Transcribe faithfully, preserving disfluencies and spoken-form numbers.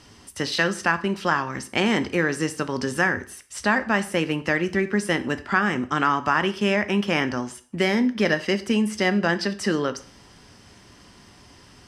to show-stopping flowers and irresistible desserts. Start by saving thirty-three percent with Prime on all body care and candles. Then get a fifteen stem bunch of tulips